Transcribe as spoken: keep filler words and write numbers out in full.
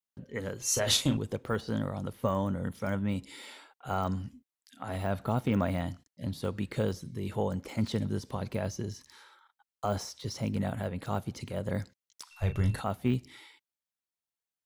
in a session with a person or on the phone or in front of me, um, I have coffee in my hand. And so because the whole intention of this podcast is us just hanging out, having coffee together, I bring coffee.